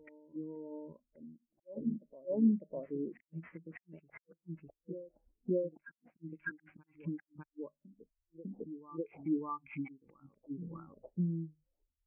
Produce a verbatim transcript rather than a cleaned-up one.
your um, from the body into this mix of your your becomes what you are you are connected in the world in the world. Mm.